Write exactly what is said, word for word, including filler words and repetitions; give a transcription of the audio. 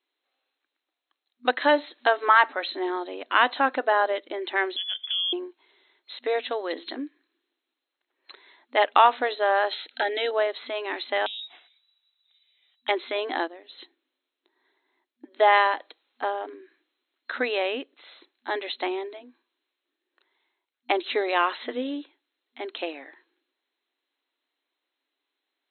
because of my personality, I talk about it in terms of spiritual wisdom that offers us a new way of seeing ourselves and seeing others, that um, creates understanding and curiosity and care.